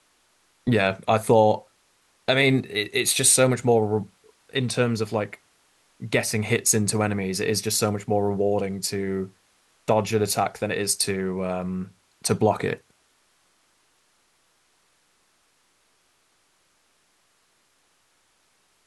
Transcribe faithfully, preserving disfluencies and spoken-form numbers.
Yeah, I thought. I mean, it, it's just so much more re in terms of like getting hits into enemies. It is just so much more rewarding to dodge an attack than it is to um to block it.